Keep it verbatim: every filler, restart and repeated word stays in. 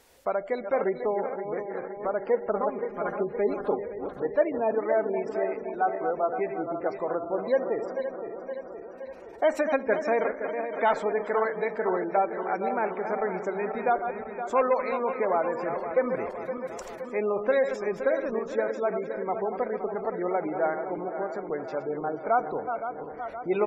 para que el perrito, para que, perdón, para que el perito veterinario realice las pruebas científicas correspondientes. Ese es el tercer caso de, cru de crueldad animal que se registra en la entidad, solo en lo que va de septiembre. En los tres, en tres denuncias, la víctima fue un perrito que perdió la vida como consecuencia del maltrato. Y en lo